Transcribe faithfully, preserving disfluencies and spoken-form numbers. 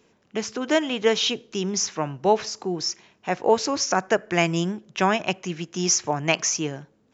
the student leadership teams from both schools have also started planning joint activities for next year